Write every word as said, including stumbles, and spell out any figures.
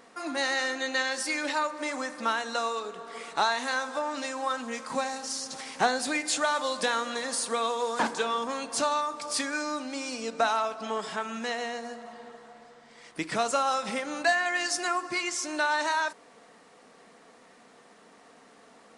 Man, and as you help me with my load, I have only one request. As we travel down this road, don't talk to me about Muhammad. Because of him there is no peace, and I have